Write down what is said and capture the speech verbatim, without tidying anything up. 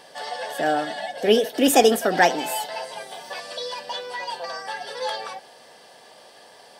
So three three settings for brightness.